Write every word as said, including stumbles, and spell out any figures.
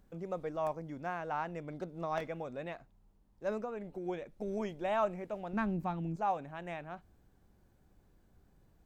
คนที่มันไปรอกันอยู่หน้าร้านเนี่ยมันก็นอยกันหมดแล้วเนี่ยแล้วมันก็เป็นกูเนี่ยกูอีกแล้วที่ต้องมานั่งฟังมึงเศร้าเนี่ยฮะแนนฮะ